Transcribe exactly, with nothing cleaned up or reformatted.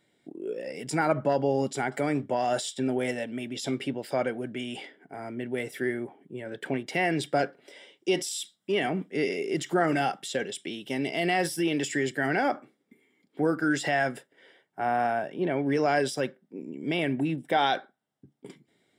it's not a bubble. It's not going bust in the way that maybe some people thought it would be uh, midway through, you know, the twenty tens, but it's, you know, it's grown up, so to speak. And, and as the industry has grown up, workers have, uh, you know, realized like, man, we've got